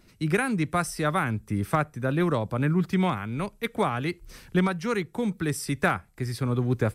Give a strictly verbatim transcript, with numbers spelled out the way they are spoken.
i grandi passi avanti fatti dall'Europa nell'ultimo anno e quali le maggiori complessità che si sono dovute